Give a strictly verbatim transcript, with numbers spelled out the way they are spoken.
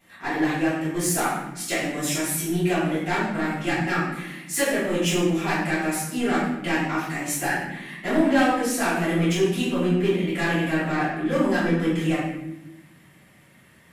adalah yang terbesar sejak demonstrasi minggu menentang Perang Vietnam serta pencerobohan ke atas Iraq dan Afghanistan. Namun beliau kesal kerana majoriti pemimpin negara-negara barat belum mengambil pendirian